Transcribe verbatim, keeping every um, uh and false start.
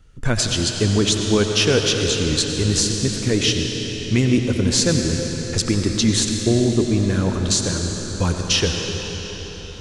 Passages in which the word church is used in this signification merely of an assembly has been deduced all that we now understand by the church.